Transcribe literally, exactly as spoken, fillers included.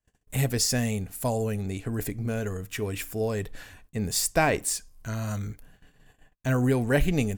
ever seen following the horrific murder of George Floyd in the States, um, and a real reckoning